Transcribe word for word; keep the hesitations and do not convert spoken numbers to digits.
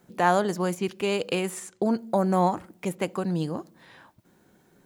Les voy a decir que es un honor que esté conmigo